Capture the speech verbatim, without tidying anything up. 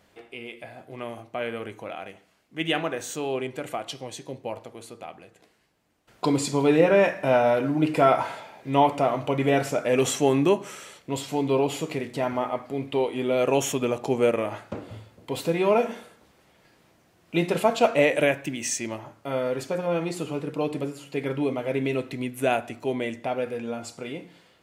e un paio di auricolari. Vediamo adesso l'interfaccia, come si comporta questo tablet. Come si può vedere, eh, l'unica nota un po' diversa è lo sfondo, uno sfondo rosso che richiama appunto il rosso della cover posteriore. L'interfaccia è reattivissima, eh, rispetto a come abbiamo visto su altri prodotti basati su Tegra due, magari meno ottimizzati come il tablet dell'Hanspree.